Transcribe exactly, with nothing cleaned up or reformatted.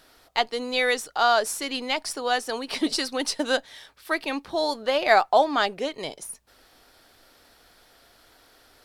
at the nearest uh city next to us, and we could have just went to the freaking pool there. Oh my goodness.